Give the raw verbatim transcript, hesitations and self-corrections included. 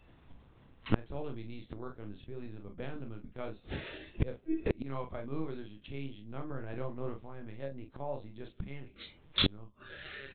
I told him he needs to work on his feelings of abandonment, because if, you know, if I move or there's a change in number and I don't notify him ahead and he calls, he just panics, you know.